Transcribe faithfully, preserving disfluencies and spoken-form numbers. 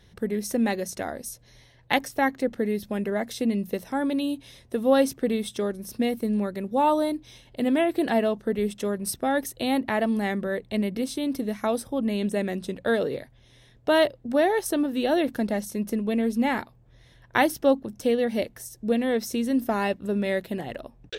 produced some megastars. X Factor produced One Direction and Fifth Harmony, The Voice produced Jordan Smith and Morgan Wallen, and American Idol produced Jordan Sparks and Adam Lambert, in addition to the household names I mentioned earlier. But where are some of the other contestants and winners now? I spoke with Taylor Hicks, winner of Season five of American Idol.